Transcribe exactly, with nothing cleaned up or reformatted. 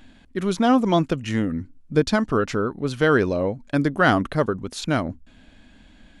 It was now the month of June. The temperature was very low, and the ground covered with snow.